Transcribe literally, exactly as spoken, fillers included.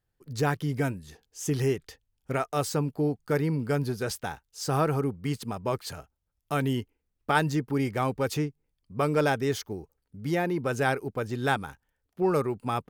जाकिगन्ज, सिल्हेट र असमको करिमगन्ज जस्ता सहरहरू बिचमा बग्छ अनि पान्जिपुरी गाउँपछि बङ्गलादेशको बियानीबजार उपजिल्लामा पूर्ण रूपमा